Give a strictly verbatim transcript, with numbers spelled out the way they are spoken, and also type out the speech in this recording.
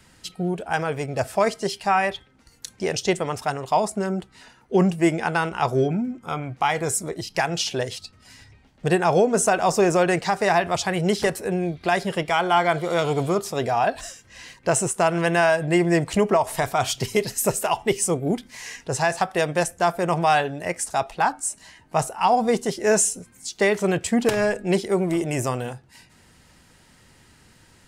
Gut, einmal wegen der Feuchtigkeit, die entsteht, wenn man es rein und rausnimmt, und wegen anderen Aromen. Ähm, beides wirklich ganz schlecht. Mit den Aromen ist es halt auch so, ihr sollt den Kaffee halt wahrscheinlich nicht jetzt im gleichen Regal lagern wie euer Gewürzregal. Das ist dann, wenn er neben dem Knoblauchpfeffer steht, ist das auch nicht so gut. Das heißt, habt ihr am besten dafür nochmal einen extra Platz. Was auch wichtig ist, stellt so eine Tüte nicht irgendwie in die Sonne.